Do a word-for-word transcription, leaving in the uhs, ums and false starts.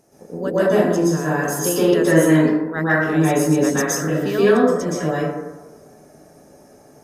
What, what that means is that the state doesn't recognize me as an expert in the field until I